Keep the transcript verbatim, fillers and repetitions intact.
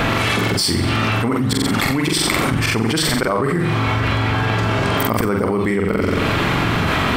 Let's see. Can we, can we just, should we just camp it over here? I feel like that would be a better.